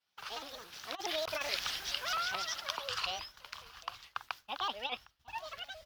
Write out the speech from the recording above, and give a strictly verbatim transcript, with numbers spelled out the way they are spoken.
Okay, we're ready.